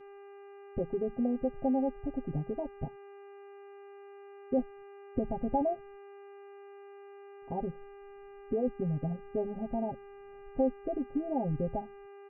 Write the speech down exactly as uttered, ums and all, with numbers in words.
特別なお客様が来た時だけだった。よし、出かけたね。ある日、両親の外出を見計らい、こっそりクーラーを入れた。